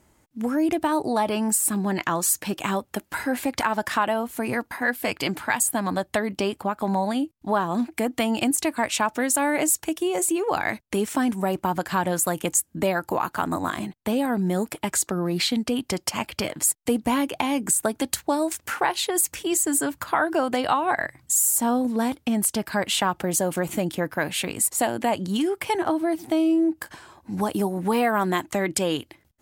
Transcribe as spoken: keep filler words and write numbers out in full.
Worried about letting someone else pick out the perfect avocado for your perfect impress them on the third date guacamole? Well, good thing Instacart shoppers are as picky as you are. They find ripe avocados like it's their guac on the line. They are milk expiration date detectives. They bag eggs like the twelve precious pieces of cargo they are. So let Instacart shoppers overthink your groceries so that you can overthink what you'll wear on that third date.